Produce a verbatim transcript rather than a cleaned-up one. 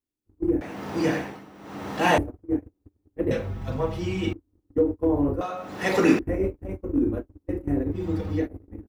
ผู้ใหญ่ผู้ใหญ่ได้ครับผู้ใหญ่แล้วเดี๋ยวผมว่าพี่ยกกองแล้วก็ให้คนอื่นให้ให้คนอื่นมาเล่นแทนแล้วพี่คุยกับผู้ใหญ่